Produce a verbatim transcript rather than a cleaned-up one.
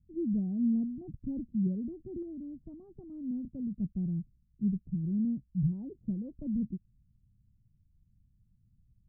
ಈಗ ಲಗ್ನದ ಖರ್ಚು ಎರಡೂ ಕಡೆಯವರು ಸಮ ಸಮ ನೋಡ್ಕೊಲಿಕತ್ತಾರ. ಇದು ಖರೇನೆ ಭಾಳ ಚಲೋ ಪದ್ಧತಿ.